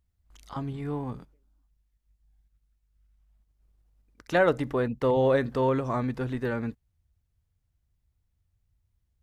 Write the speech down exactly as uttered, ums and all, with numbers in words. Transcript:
Amigo, claro, tipo en todo, en todos los ámbitos, literalmente.